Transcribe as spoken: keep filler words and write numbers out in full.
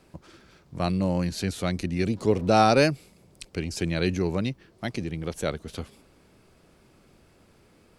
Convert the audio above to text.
vanno in senso anche di ricordare, per insegnare ai giovani, ma anche di ringraziare. Questa